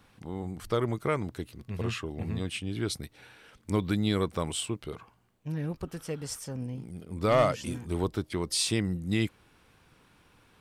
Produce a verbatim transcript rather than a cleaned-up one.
вторым экраном каким-то uh-huh. прошел, он uh-huh. не очень известный. Но Де Ниро там супер. Ну и опыт у тебя бесценный. Да, и, и вот эти вот семь дней